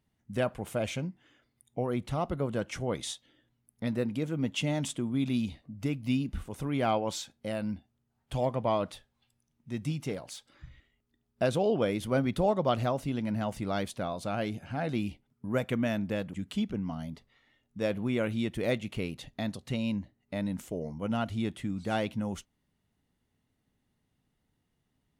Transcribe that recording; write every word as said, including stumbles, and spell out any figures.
their profession or a topic of their choice, and then give them a chance to really dig deep for three hours and talk about the details. As always, when we talk about health healing and healthy lifestyles, I highly recommend that you keep in mind that we are here to educate, entertain, and inform. We're not here to diagnose.